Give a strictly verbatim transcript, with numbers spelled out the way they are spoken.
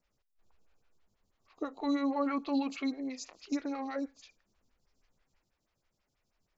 В какую валюту лучше инвестировать?